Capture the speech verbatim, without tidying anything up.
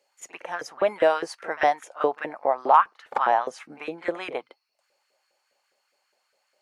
It's because Windows prevents open or locked files from being deleted.